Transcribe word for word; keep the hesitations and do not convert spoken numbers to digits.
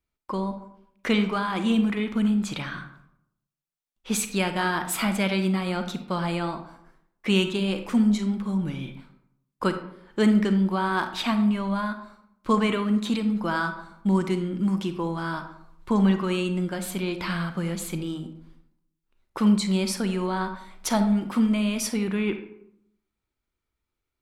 곧 글과 예물을 보낸지라. 히스기야가 사자를 인하여 기뻐하여 그에게 궁중 보물 곧 은금과 향료와 보배로운 기름과 모든 무기고와 보물고에 있는 것을 다 보였으니 궁중의 소유와 전 국내의 소유를